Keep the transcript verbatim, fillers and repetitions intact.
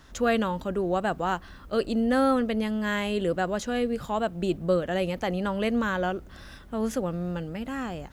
ช่วยน้องเขาดูว่าแบบว่าเอออินเนอร์มันเป็นยังไงหรือแบบว่าช่วยวิเคราะห์แบบบีทเบิร์ดอะไรอย่างเงี้ยแต่นี้น้องเล่นมาแล้วเรารู้สึกว่ามันไม่ได้อะ